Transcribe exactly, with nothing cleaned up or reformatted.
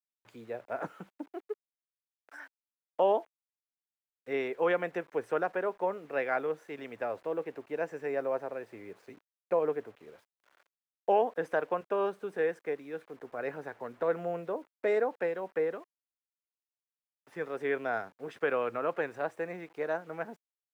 quilla. O, eh, obviamente, pues sola, pero con regalos ilimitados. Todo lo que tú quieras ese día lo vas a recibir, ¿sí? Todo lo que tú quieras. O estar con todos tus seres queridos, con tu pareja, o sea, con todo el mundo, pero, pero, pero, sin recibir nada. Uy, pero no lo pensaste ni siquiera, no me dejas